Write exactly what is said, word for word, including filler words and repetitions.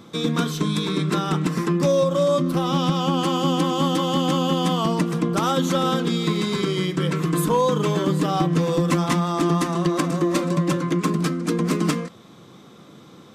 Машина, города, дажанибе, соро забора.